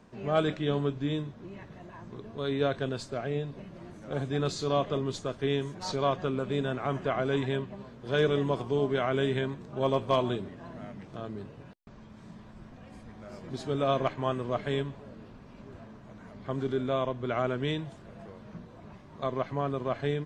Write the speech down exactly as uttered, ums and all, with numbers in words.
مالك يوم الدين وإياك نستعين اهدنا الصراط المستقيم صراط الذين أنعمت عليهم غير المغضوب عليهم ولا الضالين آمين. بسم الله الرحمن الرحيم. الحمد لله رب العالمين الرحمن الرحيم